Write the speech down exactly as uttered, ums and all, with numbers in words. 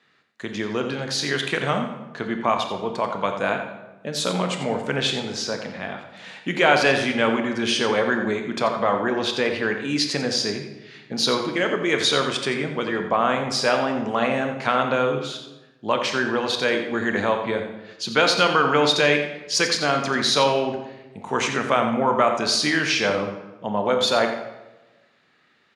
Could you have lived in a Sears kit, huh? Could be possible. We'll talk about that and so much more, finishing in the second half. You guys, as you know, we do this show every week. We talk about real estate here in East Tennessee. And so if we could ever be of service to you, whether you're buying, selling land, condos, luxury real estate, we're here to help you. It's the best number in real estate, six nine three sold. And of course, you're going to find more about this Sears show on my website,